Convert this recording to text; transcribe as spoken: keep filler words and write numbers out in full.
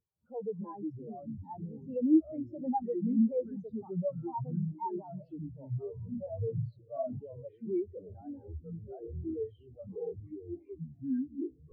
COVID nineteen, and we see an increase in the number of new cases across the province and our nation.